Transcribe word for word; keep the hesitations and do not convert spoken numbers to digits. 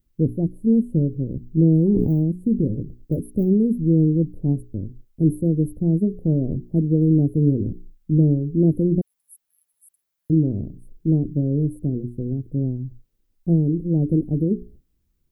Reflection assured her, knowing all she did, that Stanley's will would prosper, and so this cause of quarrel had really nothing in it. No, nothing but morals, not very astonishing after all. And, like an ugly